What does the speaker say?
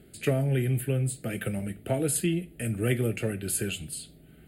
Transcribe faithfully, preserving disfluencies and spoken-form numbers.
strongly influenced by economic policy and regulatory decisions.